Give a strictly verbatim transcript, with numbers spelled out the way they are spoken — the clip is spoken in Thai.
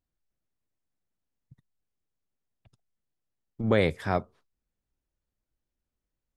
เบรกครับ